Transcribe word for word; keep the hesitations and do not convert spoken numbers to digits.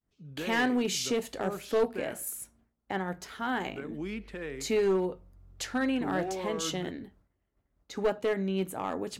day, can we shift our focus and our time that we take to turning our attention to what their needs are, which